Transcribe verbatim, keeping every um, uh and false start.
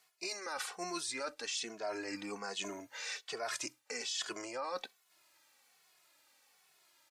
این مفهوم رو زیاد داشتیم در لیلی و مجنون که وقتی عشق میاد